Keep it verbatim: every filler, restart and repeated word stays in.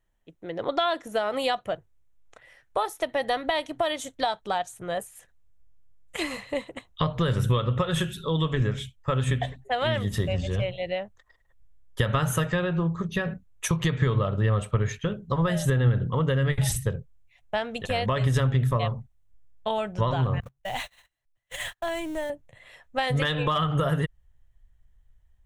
Gitmedim. O dağ kızağını yapın. Boztepe'den belki paraşütle atlarsınız. Atlarız bu arada. Paraşüt olabilir. Paraşüt Sever ilgi misin böyle çekici. şeyleri? Ya ben Sakarya'da okurken çok yapıyorlardı yamaç paraşütü. Ama ben hiç Evet. denemedim. Ama denemek isterim. Ben bir Yani kere bungee jumping denedim. falan. Ordu'da. Valla. Aynen. Bence şey Membanda